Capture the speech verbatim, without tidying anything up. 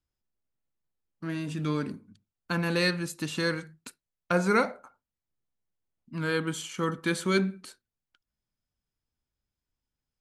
ماشي دوري. انا لابس تيشيرت ازرق، لابس شورت اسود.